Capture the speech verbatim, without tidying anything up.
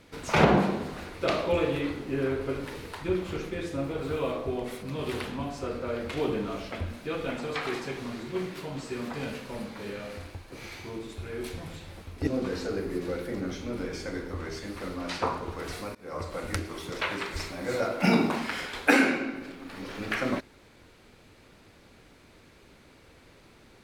Tā, kolēģi, par divi tūkstoši piecpadsmitā gada lielāko nodokļu maksātāju godināšanu. Jautājums apspriests ekonomikas budžeta komisijā un finanšu komitejā. Lūdzu, Strējus mums. Nodaļas sadarbībā ar finanšu nodaļu sagatavojas informāciju apkopojas materiāls par divi tūkstoši piecpadsmitā gadā.